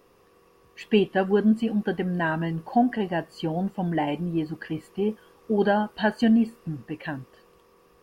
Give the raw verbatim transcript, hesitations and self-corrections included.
Später wurden sie unter dem Namen Kongregation vom Leiden Jesu Christi oder Passionisten bekannt.